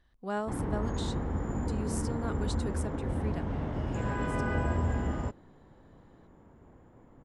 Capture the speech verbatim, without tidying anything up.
Well, Savelich, do you still not wish to accept your freedom?